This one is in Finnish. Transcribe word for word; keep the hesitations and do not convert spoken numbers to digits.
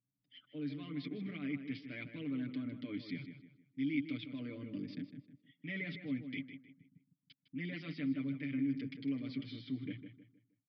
olisi valmis uhraa itsestä ja palvelemaan toinen toisia, niin liitto olisi paljon onnellisempi. Neljäs pointti. Neljäs asia, mitä voit tehdä nyt, että tulevaisuudessa on suhde.